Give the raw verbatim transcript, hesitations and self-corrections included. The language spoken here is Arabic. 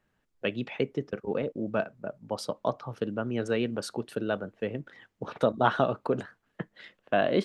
بجيب حتة الرقاق وبسقطها في البامية زي البسكوت في اللبن، فاهم؟ واطلعها واكلها. فايش